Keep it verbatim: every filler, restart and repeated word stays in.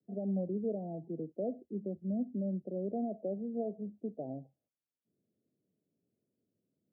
van morir durant el tiroteig i dos més mentre eren atesos als hospitals.